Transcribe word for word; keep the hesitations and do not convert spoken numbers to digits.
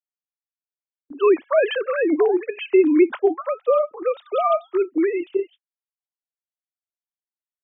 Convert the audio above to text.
Durch falsche Reibung entstehen Mikrokrater und das Glas wird milchig.